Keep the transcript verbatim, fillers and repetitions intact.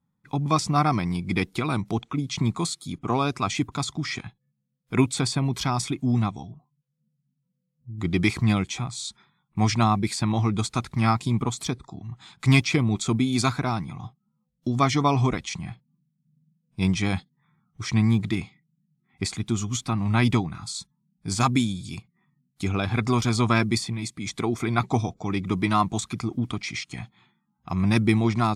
Obvaz na rameni, kde tělem pod klíční kostí prolétla šipka z kuše. Ruce se mu třásly únavou. Kdybych měl čas, možná bych se mohl dostat k nějakým prostředkům, k něčemu, co by jí zachránilo. Uvažoval horečně. Jenže už není kdy. Jestli tu zůstanu, najdou nás. Zabijí ji. Tihle hrdlořezové by si nejspíš troufli na kohokoliv, kdo by nám poskytl útočiště. A mne by možná